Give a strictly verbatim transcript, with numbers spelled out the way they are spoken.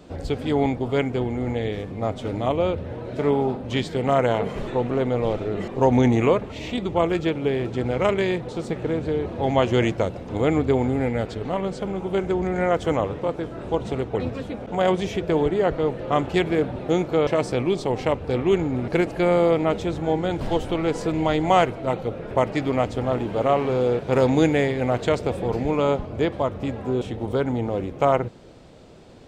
Să fie un guvern de Uniune Națională pentru gestionarea problemelor românilor și după alegerile generale să se creeze o majoritate. Guvernul de Uniune Națională înseamnă guvern de Uniune Națională, toate forțele politice. Mai auzit și teoria că am pierde încă șase luni sau șapte luni. Cred că în acest moment costurile sunt mai mari dacă Partidul Național Liberal rămâne în această formulă de partid și guvern minoritar.